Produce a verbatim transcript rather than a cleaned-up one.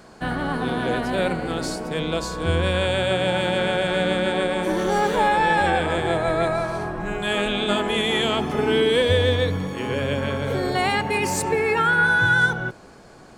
L'eterna stella sei nella mia preghiera.